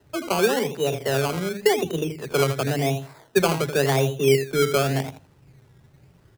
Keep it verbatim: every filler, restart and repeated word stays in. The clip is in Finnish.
Eka jälkiertoilla on joitakin listatulosta menee hyväntekeväisyyteen.